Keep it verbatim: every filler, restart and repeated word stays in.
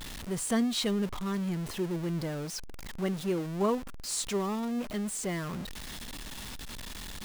The sun shone upon him through the windows when he awoke strong and sound.